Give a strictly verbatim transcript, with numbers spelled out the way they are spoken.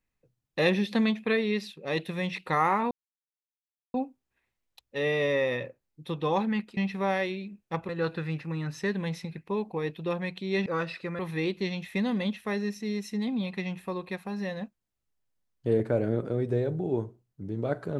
É justamente para isso. Aí tu vem de carro, é, tu dorme aqui, a gente vai. É melhor tu vir de manhã cedo, mais cinco e pouco. Aí tu dorme aqui, eu acho que aproveita e a gente finalmente faz esse cineminha que a gente falou que ia fazer, né? É, cara, é é uma ideia boa, bem bacana.